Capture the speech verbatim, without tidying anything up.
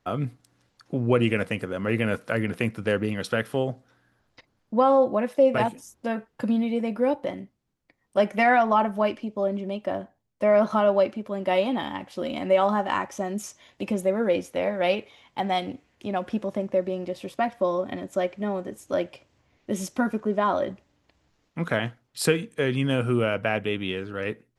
Um, what are you going to think of them? Are you going to are you going to think that they're being respectful? Well, what if they Like, that's the community they grew up in? Like there are a lot of white people in Jamaica. There are a lot of white people in Guyana actually, and they all have accents because they were raised there, right? And then, you know, people think they're being disrespectful and it's like, no, that's like this is perfectly valid. okay. So uh, you know who uh, Bad Baby is, right?